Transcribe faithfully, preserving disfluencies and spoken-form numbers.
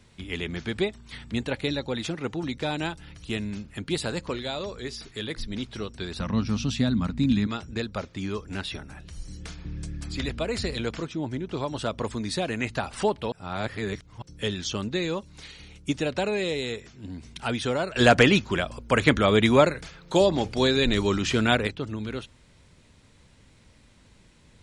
y el M P P, mientras que en la coalición republicana quien empieza descolgado es el exministro de Desarrollo Social, Martín Lema, del Partido Nacional. Si les parece, en los próximos minutos vamos a profundizar en esta foto, el sondeo, y tratar de avisorar la película. Por ejemplo, averiguar cómo pueden evolucionar estos números